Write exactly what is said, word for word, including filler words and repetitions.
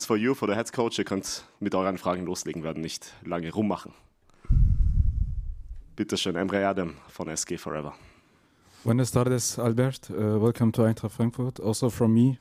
It's for you, for the Head Coach. Ihr könnt mit euren Fragen loslegen, werden nicht lange rummachen. Bitte schön, Emre Adem von S G Forever. Buenas tardes, Albert. Uh, welcome to Eintracht Frankfurt. Also from me,